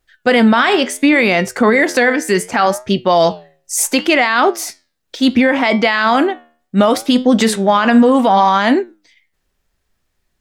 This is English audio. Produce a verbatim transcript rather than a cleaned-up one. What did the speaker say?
But in my experience, career services tells people, stick it out, keep your head down. Most people just want to move on.